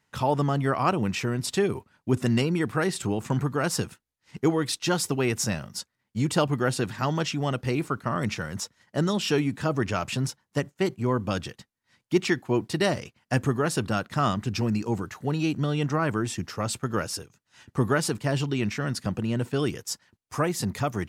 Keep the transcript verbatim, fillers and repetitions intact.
Call them on your auto insurance too with the Name Your Price tool from Progressive. It works just the way it sounds. You tell Progressive how much you want to pay for car insurance, and they'll show you coverage options that fit your budget. Get your quote today at Progressive dot com to join the over twenty-eight million drivers who trust Progressive. Progressive Casualty Insurance Company and Affiliates. Price and coverage